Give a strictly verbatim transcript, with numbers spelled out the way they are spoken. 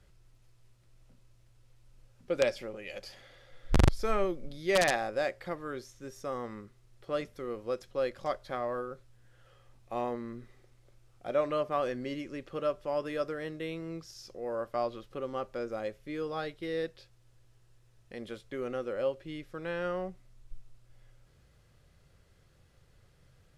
But that's really it. So, yeah, that covers this um playthrough of Let's Play Clock Tower. Um, I don't know if I'll immediately put up all the other endings, or if I'll just put them up as I feel like it, and just do another L P for now.